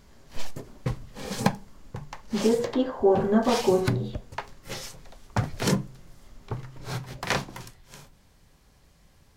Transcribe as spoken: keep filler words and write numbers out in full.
Детский хор новогодний.